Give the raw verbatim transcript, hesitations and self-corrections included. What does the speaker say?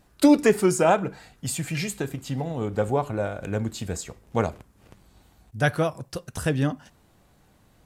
Tout est faisable, il suffit juste effectivement d'avoir la, la motivation. Voilà. D'accord, t- très bien.